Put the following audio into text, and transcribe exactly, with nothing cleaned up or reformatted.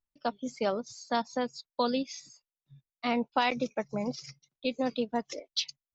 Public officials such as police and fire departments did not evacuate.